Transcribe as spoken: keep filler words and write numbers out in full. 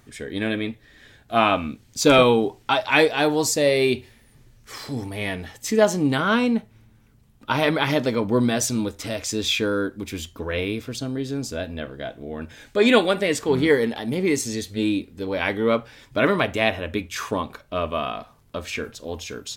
sure. You know what I mean? Um, so I, I, I will say, oh man, two thousand nine, I had, I had like a We're Messing with Texas shirt, which was gray for some reason, so that never got worn. But you know, one thing that's cool here, and maybe this is just me, the way I grew up, but I remember my dad had a big trunk of uh of shirts, old shirts.